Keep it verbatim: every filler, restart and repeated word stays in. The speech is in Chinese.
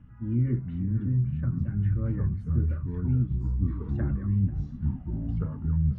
一日平均上下车人次的推移如下表。